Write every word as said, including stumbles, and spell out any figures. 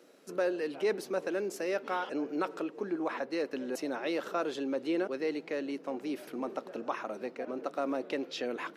بالنسبة للجابس مثلا سيقع نقل كل الوحدات الصناعية خارج المدينة، وذلك لتنظيف منطقة البحر. هذاك منطقة ما كانتش الحقيقة